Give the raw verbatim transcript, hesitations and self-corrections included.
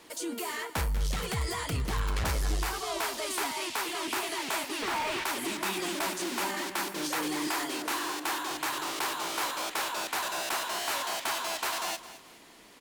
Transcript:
What you got? Show me that lollipop. Come on, what they say. You don't hear that every day. Is it really what you got? Show me that lollipop.